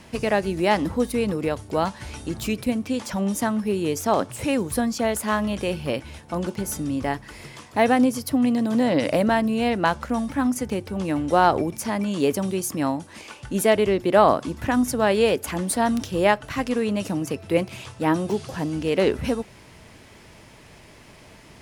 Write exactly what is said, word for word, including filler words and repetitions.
해결하기 위한 호주의 노력과 이 지 이십 정상회의에서 최우선시할 사항에 대해 언급했습니다. 알바니지 총리는 오늘 에마뉘엘 마크롱 프랑스 대통령과 오찬이 예정돼 있으며 이 자리를 빌어 이 프랑스와의 잠수함 계약 파기로 인해 경색된 양국 관계를 회복